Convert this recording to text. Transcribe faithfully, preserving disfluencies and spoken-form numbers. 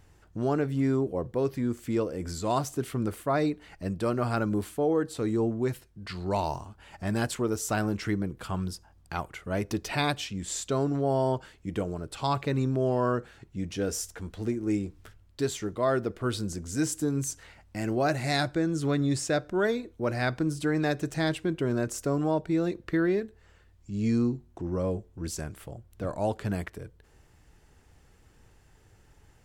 one of you or both of you feel exhausted from the fight and don't know how to move forward, so you'll withdraw. And that's where the silent treatment comes out, right? Detach, you stonewall, you don't want to talk anymore, you just completely disregard the person's existence. And what happens when you separate? What happens during that detachment, during that stonewall period? You grow resentful. They're all connected.